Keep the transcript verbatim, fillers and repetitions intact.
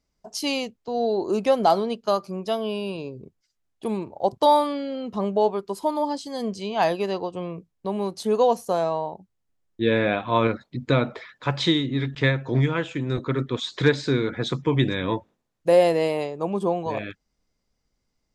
같이 또 의견 나누니까 굉장히 좀 어떤 방법을 또 선호하시는지 알게 되고 좀 너무 즐거웠어요. 예, 어, 일단 같이 이렇게 공유할 수 있는 그런 또 스트레스 해소법이네요. 네네. 너무 좋은 것 예. 같아요.